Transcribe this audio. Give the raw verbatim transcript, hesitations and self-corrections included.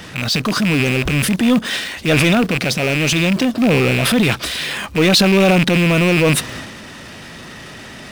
Se coge muy bien el principio y al final, porque hasta el año siguiente no vuelve a la feria. Voy a saludar a Antonio Manuel González.